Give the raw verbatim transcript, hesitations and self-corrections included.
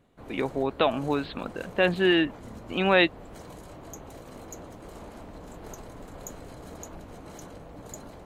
有活动或者什么的，但是因为